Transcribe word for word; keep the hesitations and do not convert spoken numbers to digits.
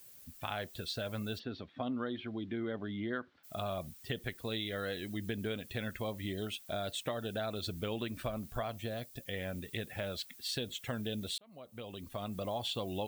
five to seven. This is a fundraiser we do every year. Uh, typically, or we've been doing it ten or twelve years. Uh, it started out as a building fund project, and it has since turned into somewhat building fund, but also local